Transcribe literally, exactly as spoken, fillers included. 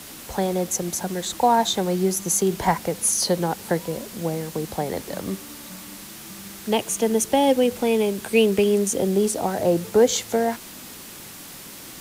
planted some summer squash, and we used the seed packets to not forget where we planted them. Next in this bed we planted green beans, and these are a bush variety.